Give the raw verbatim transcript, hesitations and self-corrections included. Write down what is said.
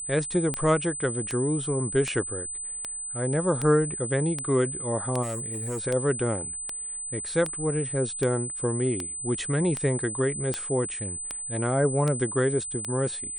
As to the project of a Jerusalem bishopric, I never heard of any good or harm it has ever done, except what it has done for me, which many think a great misfortune, and I one of the greatest of mercies.